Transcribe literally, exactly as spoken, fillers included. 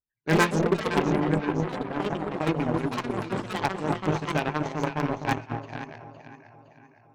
به محض تمام خطوهای بیماری اطراف پشت سر هم صحبتم را قطع میکردم.